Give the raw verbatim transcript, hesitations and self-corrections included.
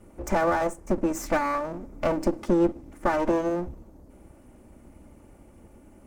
tell us to be strong and to keep fighting